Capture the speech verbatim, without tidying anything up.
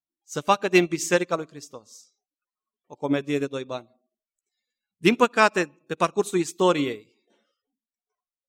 să facă din Biserica lui Hristos o comedie de doi bani. Din păcate, pe parcursul istoriei,